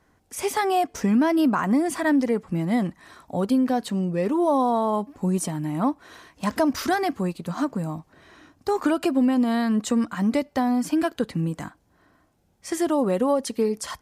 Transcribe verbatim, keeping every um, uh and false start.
세상에 불만이 많은 사람들을 보면은 어딘가 좀 외로워 보이지 않아요? 약간 불안해 보이기도 하고요. 또 그렇게 보면은 좀 안 됐다는 생각도 듭니다. 스스로 외로워지길